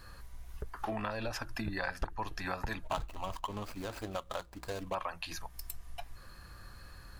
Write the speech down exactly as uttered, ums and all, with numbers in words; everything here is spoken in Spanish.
Una de las actividades deportivas del parque más conocidas es la práctica del barranquismo.